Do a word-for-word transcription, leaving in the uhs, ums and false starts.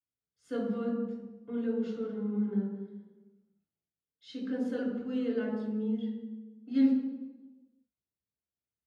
să văd un leușor în mână și când să-l puie la chimir, el